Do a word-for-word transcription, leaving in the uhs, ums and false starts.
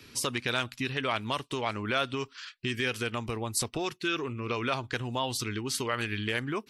بكلام كتير حلو عن مرته وعن أولاده. he they're their number one supporter، وإنه لولاهم كان هو ما وصل اللي وصل وعمل اللي عمله.